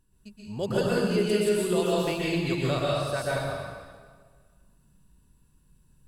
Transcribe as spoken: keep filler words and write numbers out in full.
Mughal school of painting యొక్క శాఖ.